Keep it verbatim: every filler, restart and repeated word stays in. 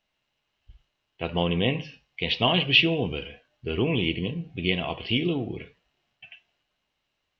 Dat monumint kin sneins besjoen wurde, de rûnliedingen begjinne op it hiele oere.